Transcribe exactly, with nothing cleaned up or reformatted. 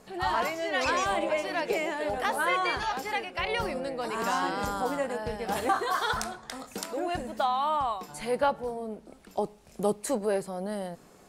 다리는 확실하게, 확실하게. 깠을 때도 확실하게 깔려고 입는 거니까. 아, 거기다 대고 이렇게 가래. 너무 예쁘다. 제가 본 어, 너튜브에서는